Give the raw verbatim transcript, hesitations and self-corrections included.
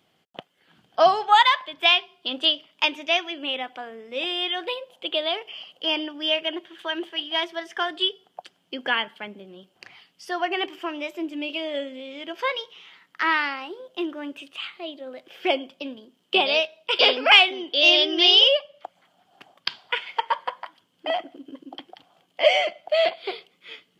Oh, what up? It's Angie, and today we've made up a little dance together, and we are going to perform for you guys what it's called, G. You got a friend in me. So we're going to perform this, and to make it a little funny, I am going to title it Friend in Me. Get it? In, Friend in, in Me?